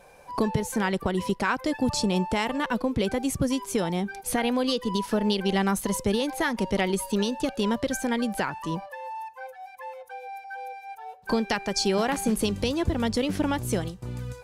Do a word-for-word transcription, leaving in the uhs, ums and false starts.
con personale qualificato e cucina interna a completa disposizione. Saremo lieti di fornirvi la nostra esperienza anche per allestimenti a tema personalizzati. Contattaci ora senza impegno per maggiori informazioni.